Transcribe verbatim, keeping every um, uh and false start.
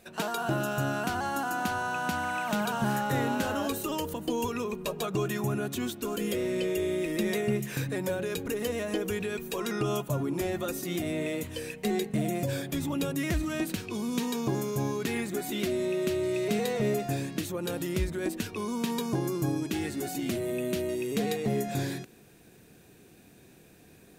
Ah, and I don't suffer follow. Papa God, you wanna true story. Eh. And I dey pray every day for love I will never see. Eh. Eh, eh. This one of these grace, ooh, this grace, yeah. This one of these grace, ooh, this grace, yeah.